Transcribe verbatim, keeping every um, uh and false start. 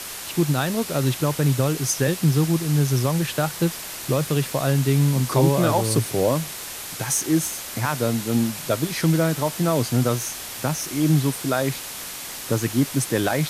guten Eindruck. Also ich glaube, Benny Doll ist selten so gut in eine Saison gestartet, läuferig vor allen Dingen. Und kommt so, mir also auch so vor. Das ist, ja, dann, dann, da will ich schon wieder drauf hinaus, ne? dass das eben so vielleicht das Ergebnis der leicht